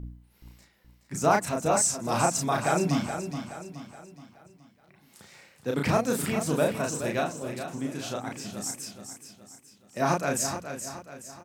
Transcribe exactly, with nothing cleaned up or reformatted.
Gesagt hat das Mahatma Gandhi. Der bekannte Friedensnobelpreisträger und politische Aktivist. Er hat als